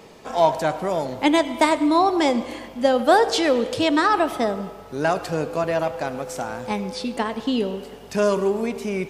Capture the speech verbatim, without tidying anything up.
ออกจากพระองค์ And at that moment the virtue came out of him แล้วเธอก็ได้รับการรักษา And she got healed เธอรู้วิธี